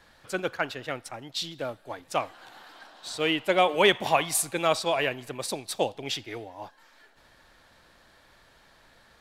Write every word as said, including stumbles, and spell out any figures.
真的看起来像残疾的拐杖，所以这个我也不好意思跟他说，哎呀，你怎么送错东西给我啊？